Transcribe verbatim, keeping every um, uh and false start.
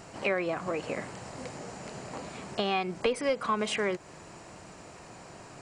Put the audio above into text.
area right here. And basically a commissure is